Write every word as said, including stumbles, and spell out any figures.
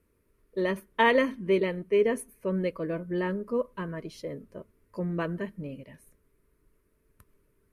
Las alas delanteras son de color blanco amarillento, con bandas negras.